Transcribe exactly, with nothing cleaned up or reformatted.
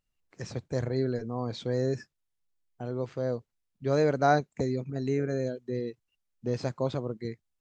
Eso es terrible, no, eso es algo feo. Yo de verdad que Dios me libre de, de, de esas cosas porque